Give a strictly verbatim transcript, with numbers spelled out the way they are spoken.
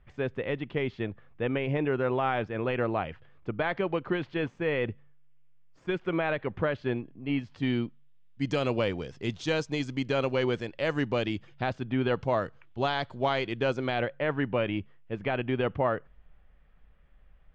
access to education that may hinder their lives in later life. To back up what Chris just said, systematic oppression needs to be done away with. It just needs to be done away with, and everybody has to do their part. Black, white, it doesn't matter. Everybody has got to do their part.